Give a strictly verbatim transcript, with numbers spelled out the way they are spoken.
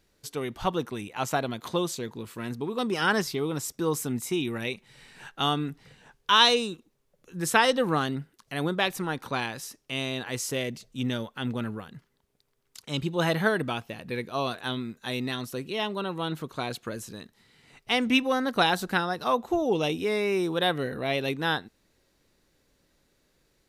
story publicly outside of my close circle of friends, but we're going to be honest here. We're going to spill some tea, right? Um, I decided to run, and I went back to my class, and I said, you know, I'm going to run. And people had heard about that. They're like, oh, um, I announced, like, yeah, I'm going to run for class president. And people in the class were kind of like, oh, cool, like, yay, whatever, right? Like, not